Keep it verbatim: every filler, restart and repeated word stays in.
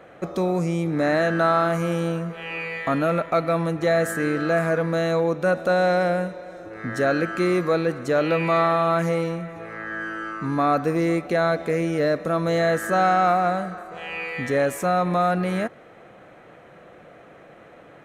तू ही मैं नाही। अनल अगम जैसे लहर में उदत, जल केवल जल माहे। माधवी क्या कही है प्रम ऐसा, जैसा मानिया